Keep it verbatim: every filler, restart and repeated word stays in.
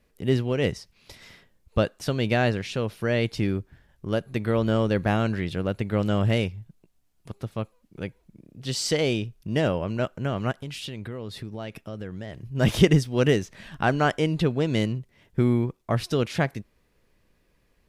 It is what it is. But so many guys are so afraid to let the girl know their boundaries or let the girl know, hey, what the fuck? Like, just say, no, I'm not, no, I'm not interested in girls who like other men. Like, it is what it is. I'm not into women who are still attracted